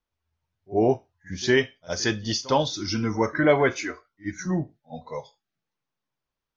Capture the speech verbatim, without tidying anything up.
Oh, tu sais, à cette distance, je ne vois que la voiture, et floue, encore.